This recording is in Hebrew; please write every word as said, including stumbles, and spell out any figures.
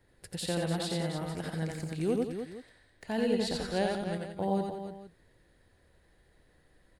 תקשר למה שאמרת לכן על זוגיות. קל לי לשחרר מאוד